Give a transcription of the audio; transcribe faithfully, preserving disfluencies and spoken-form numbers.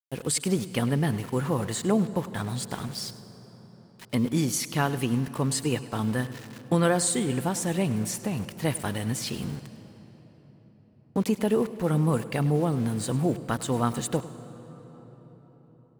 och skrikande människor hördes långt borta någonstans. En iskall vind kom svepande och några sylvassa regnstänk träffade hennes kind. Hon tittade upp på de mörka molnen som hopats ovanför stopp.